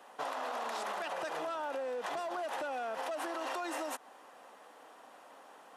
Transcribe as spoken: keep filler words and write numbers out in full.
Espetacular! Pauleta fazer o dois a zero.